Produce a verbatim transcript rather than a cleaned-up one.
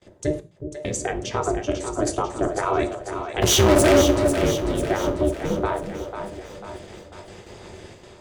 difficulties and challenges was not no valley, and she was able to be found by